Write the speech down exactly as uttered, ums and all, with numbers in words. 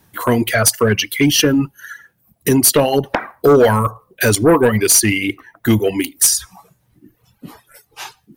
Chromecast for Education installed, or, as we're going to see, Google Meets.